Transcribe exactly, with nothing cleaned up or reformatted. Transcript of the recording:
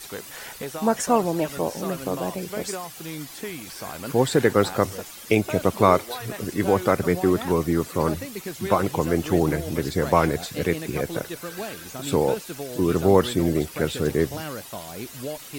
Max Holm om jag får, om jag får börja dig först. För oss är det ganska enkelt och klart. I vårt arbete utgår vi ju från barnkonventionen, det vill säga barnets rättigheter. Så ur vår synvinkel så är det